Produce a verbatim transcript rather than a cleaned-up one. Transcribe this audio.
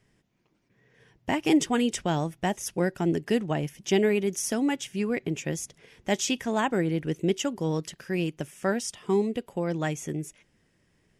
Back in twenty twelve, Beth's work on The Good Wife generated so much viewer interest that she collaborated with Mitchell Gold to create the first home decor license